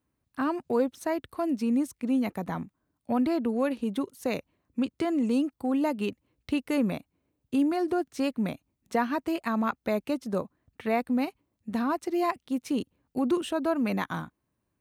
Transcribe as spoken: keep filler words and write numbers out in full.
ᱟᱢ ᱳᱭᱮᱵᱽᱥᱟᱭᱤᱴ ᱠᱷᱚᱱ ᱡᱤᱱᱤᱥ ᱠᱤᱨᱤᱧ ᱟᱠᱟᱫᱟᱢ, ᱚᱸᱰᱮ ᱨᱩᱣᱟᱹᱲ ᱦᱤᱡᱩᱜ ᱥᱮ ᱢᱤᱫᱴᱟᱝ ᱞᱤᱝᱠ ᱠᱩᱞ ᱞᱟᱹᱜᱤᱫ ᱴᱷᱤᱠᱟᱹᱭ ᱢᱮ, ᱤᱢᱮᱞ ᱫᱚ ᱪᱮᱠ ᱢᱮ ᱡᱟᱦᱟᱸᱛᱮ ᱟᱢᱟᱜ ᱯᱮᱠᱮᱡᱽ ᱫᱚ ᱴᱨᱮᱠ ᱢᱮ, ᱫᱷᱟᱸᱪ ᱨᱮᱭᱟᱜ ᱠᱤᱪᱷᱤ ᱩᱫᱩᱜᱥᱚᱫᱚᱨ ᱢᱮᱱᱟᱜᱼᱟ ᱾